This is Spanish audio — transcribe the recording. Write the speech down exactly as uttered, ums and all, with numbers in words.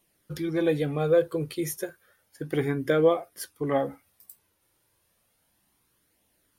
A partir de la llamada Conquista se presentaba despoblada.